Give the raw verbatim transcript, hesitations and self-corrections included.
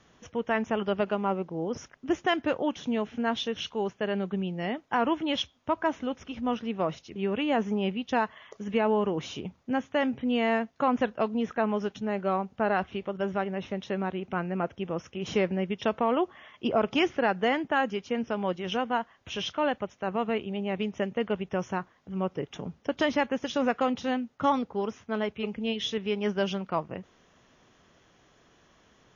Zespół Tańca Ludowego Mały Głusk, występy uczniów naszych szkół z terenu gminy, a również pokaz ludzkich możliwości Jurija Zniewicza z Białorusi. Następnie koncert ogniska muzycznego parafii pod wezwaniem Najświętszej Maryi Panny Matki Boskiej Siewnej w Wiczopolu i orkiestra dęta dziecięco-młodzieżowa przy Szkole Podstawowej imienia Wincentego Witosa w Motyczu. To część artystyczną zakończy konkurs na najpiękniejszy wieniec dożynkowy.